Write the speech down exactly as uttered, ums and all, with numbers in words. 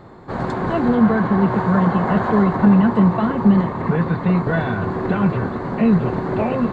I'm Bloomberg's Alicia Parenti. That story is coming up in five minutes. This is Steve Grant. Dodgers, Angels, all